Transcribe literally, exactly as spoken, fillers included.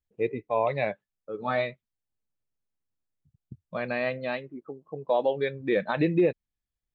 Thế thì khó nhỉ. Ở ngoài ngoài này anh nhà anh thì không không có bông điên điển, à điên điển